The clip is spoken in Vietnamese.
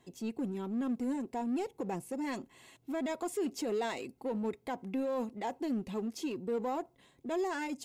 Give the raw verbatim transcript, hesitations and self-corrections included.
vị trí của nhóm năm thứ hạng cao nhất của bảng xếp hạng và đã có sự trở lại của một cặp duo đã từng thống trị Billboard, đó là ai